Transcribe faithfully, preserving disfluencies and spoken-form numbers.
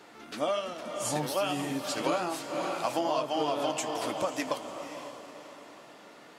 Ouais, c'est vrai, c'est vrai. Avant, avant, avant, tu pouvais pas débarquer.